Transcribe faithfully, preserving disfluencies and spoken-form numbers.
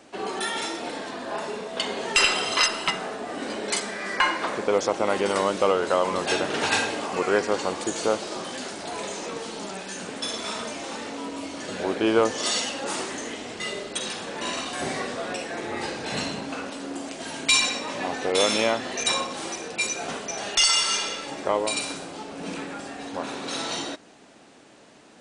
Que te los hacen aquí en el momento a lo que cada uno quiera. Hamburguesas, salchichas, embutidos. Macedonia. Cava. Bueno.